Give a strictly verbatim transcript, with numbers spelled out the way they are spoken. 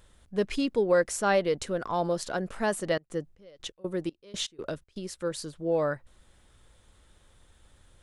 The people were excited to an almost unprecedented pitch over the issue of peace versus war.